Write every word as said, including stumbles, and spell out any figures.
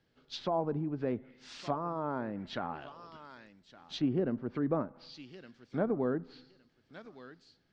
saw that he was a fine child. She hid him for three months. In other words,